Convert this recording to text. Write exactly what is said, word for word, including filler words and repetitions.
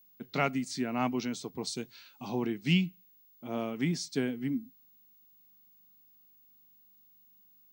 tradícia, náboženstvo proste a hovorí, vy, uh, vy ste, vy,